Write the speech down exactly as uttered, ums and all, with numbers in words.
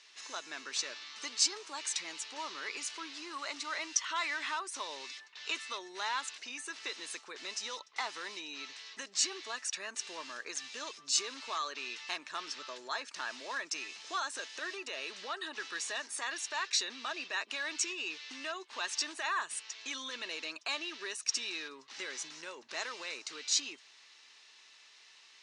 Club membership. The GymFlex Transformer is for you and your entire household. It's the last piece of fitness equipment you'll ever need. The GymFlex Transformer is built gym quality and comes with a lifetime warranty, plus a thirty-day, one hundred percent satisfaction money-back guarantee. No questions asked, eliminating any risk to you. There is no better way to achieve